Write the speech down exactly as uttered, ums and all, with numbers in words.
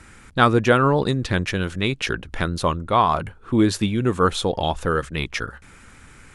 Now the general intention of nature depends on God, who is the universal author of nature.